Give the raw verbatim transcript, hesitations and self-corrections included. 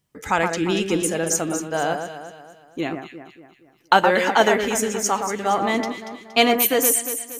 product unique instead of some of the, you know, other other pieces of software development. And it's this